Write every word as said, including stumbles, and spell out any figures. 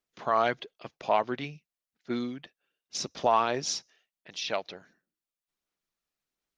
deprived of poverty, food, supplies, and shelter.